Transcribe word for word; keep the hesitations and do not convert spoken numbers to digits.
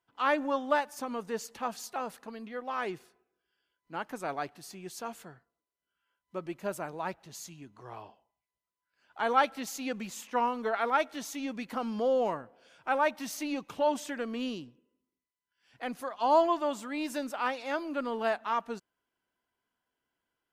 I will let some of this tough stuff come into your life. Not because I like to see you suffer, but because I like to see you grow. I like to see you be stronger. I like to see you become more. I like to see you closer to me. And for all of those reasons, I am going to let opposition